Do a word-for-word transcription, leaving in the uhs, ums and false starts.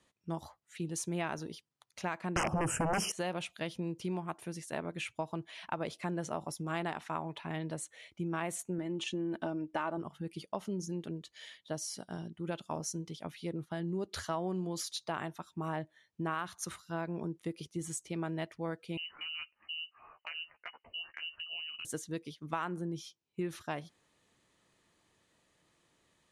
noch vieles mehr. Also ich Klar kann das auch nur für mich selber sprechen. Timo hat für sich selber gesprochen, aber ich kann das auch aus meiner Erfahrung teilen, dass die meisten Menschen ähm, da dann auch wirklich offen sind und dass äh, du da draußen dich auf jeden Fall nur trauen musst, da einfach mal nachzufragen und wirklich dieses Thema Networking. Es ist wirklich wahnsinnig hilfreich.